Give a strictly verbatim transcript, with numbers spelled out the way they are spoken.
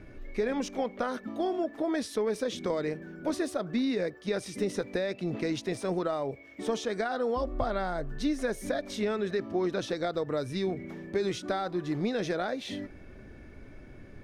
Queremos contar como começou essa história. Você sabia que assistência técnica e extensão rural só chegaram ao Pará dezessete anos depois da chegada ao Brasil pelo estado de Minas Gerais?